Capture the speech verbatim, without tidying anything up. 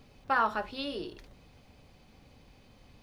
เปล่าค่ะพี่